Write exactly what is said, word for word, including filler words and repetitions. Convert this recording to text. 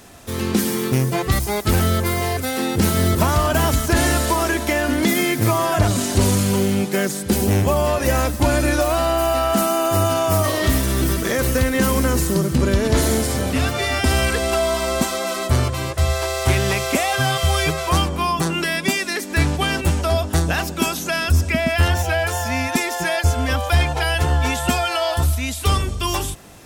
Ahora sé por qué mi corazón nunca estuvo de acuerdo. Me tenía una sorpresa. Te advierto que le queda muy poco de vida este cuento. Las cosas que haces y dices me afectan y solo si son tus.